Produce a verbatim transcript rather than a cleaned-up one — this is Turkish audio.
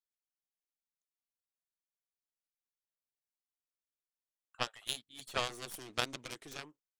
Kanka iyi, iyi ki ağzına sözü. Ben de bırakacağım.